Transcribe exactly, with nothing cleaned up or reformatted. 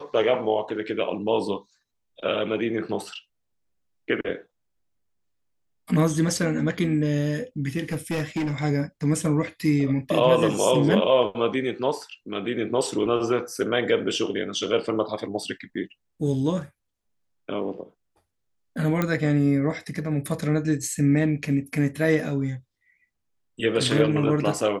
تجمع كده كده الماظة، آه، مدينة نصر كده. انا قصدي مثلا اماكن آه، بتركب فيها خيل او حاجه. انت مثلا رحت منطقه اه نزلة لا مؤاخذة، السمان؟ اه مدينة نصر، مدينة نصر ونزلة سمان جنب شغلي، انا شغال في المتحف المصري الكبير. والله اه والله. انا برضك يعني رحت كده من فتره نزلة السمان، كانت كانت رايقه قوي يعني. يا باشا يلا غيرنا نطلع برضك. سوا.